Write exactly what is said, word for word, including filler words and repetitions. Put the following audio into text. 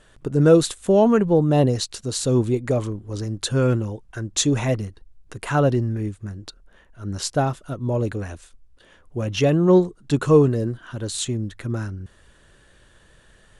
But the most formidable menace to the Soviet government was internal and two-headed, the Kaledin movement and the staff at Mogilev, where General Dukhonin had assumed command.